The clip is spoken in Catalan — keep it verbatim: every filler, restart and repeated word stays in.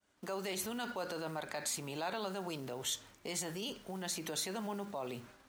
Gaudeix d'una quota de mercat similar a la de Windows, és a dir, una situació de monopoli.